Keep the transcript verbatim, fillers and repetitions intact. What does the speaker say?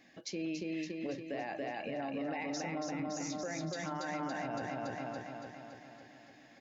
tea with that, that you know, the maximum springtime